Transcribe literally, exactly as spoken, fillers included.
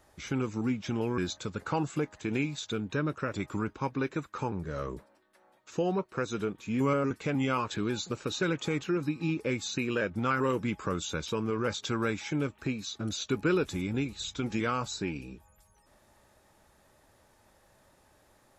of regional ties to the conflict in Eastern Democratic Republic of Congo. Former President Uhuru Kenyatta is the facilitator of the E A C-led Nairobi process on the restoration of peace and stability in Eastern D R C.